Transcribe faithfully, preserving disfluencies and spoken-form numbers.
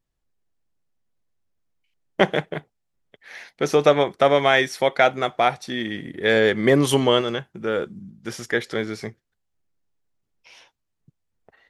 O pessoal tava, tava mais focado na parte é, menos humana, né? Da- dessas questões, assim.